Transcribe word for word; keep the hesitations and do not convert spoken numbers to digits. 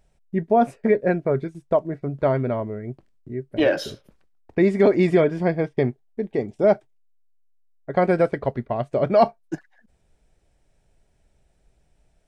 You bought second info just to stop me from diamond armoring. You yes. Please go easy on this first game. Good game, sir. I can't tell if that's a copy pasta or not.